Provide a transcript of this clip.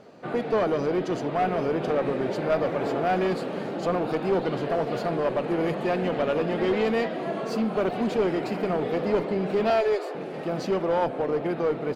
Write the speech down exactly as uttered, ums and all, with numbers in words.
Respeto a los derechos humanos, derecho a la protección de datos personales, son objetivos que nos estamos trazando a partir de este año para el año que viene, sin perjuicio de que existen objetivos quinquenales que han sido aprobados por decreto del presidente.